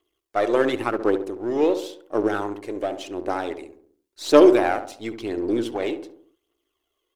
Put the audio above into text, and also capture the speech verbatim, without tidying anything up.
by learning how to break the rules around conventional dieting so that you can lose weight,